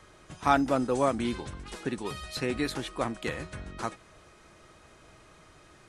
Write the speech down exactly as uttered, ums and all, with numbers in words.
한반도와 미국 그리고 세계 소식과 함께 각